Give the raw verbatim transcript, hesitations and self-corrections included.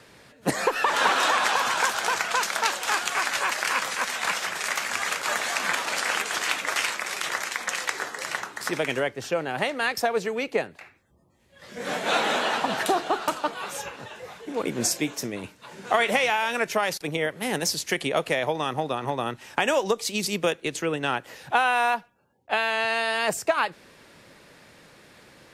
See if I can direct the show now. Hey, Max, how was your weekend? He won't even speak to me. All right, hey, I'm going to try something here. Man, this is tricky. Okay, hold on, hold on, hold on. I know it looks easy, but it's really not. Uh, uh, Scott.